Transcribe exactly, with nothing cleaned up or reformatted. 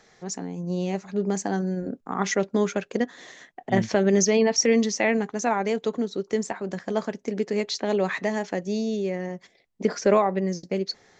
مثلًا يعني هي في حدود مثلًا عشرة، اتناشر كده. آآ، إمم. فبالنسبة لي نفس range سعر المكنسة العادية وتكنس وتمسح وتدخّل لها خريطة البيت وهي بتشتغل لوحدها، فدي دي اختراع بالنسبة لي بص